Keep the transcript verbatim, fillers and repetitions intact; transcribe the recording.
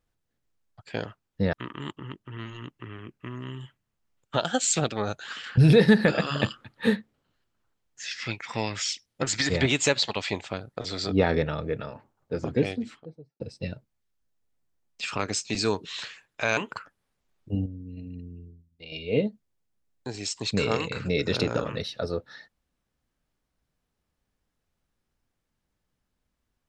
Okay. Ja. Mm, mm, mm, mm, mm. Was? Warte mal. Ah, sie springt raus. Also sie Ja. begeht Selbstmord auf jeden Fall. Also so, Ja, genau, genau. Das ist, das okay. Die, ist, das ist das, ja. die Frage ist, wieso? Ähm, Mm, Nee. sie ist nicht Nee, krank. nee, das steht da auch Ähm, nicht. Also,